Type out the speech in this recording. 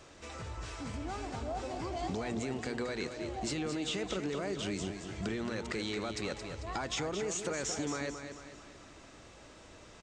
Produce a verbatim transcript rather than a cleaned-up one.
Блондинка говорит: зеленый чай продлевает жизнь. Брюнетка ей в ответ: а черный стресс снимает.